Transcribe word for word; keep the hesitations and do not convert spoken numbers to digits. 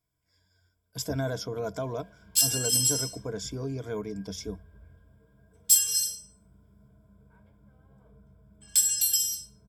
Estan ara sobre la taula els elements de recuperació i reorientació.